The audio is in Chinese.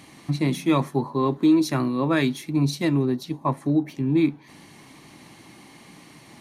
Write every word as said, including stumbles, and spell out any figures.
航线需要符合不影响额外已确定线路的机化服务频率。